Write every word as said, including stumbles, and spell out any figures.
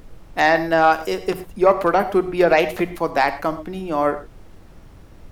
And uh, if, if your product would be a right fit for that company, or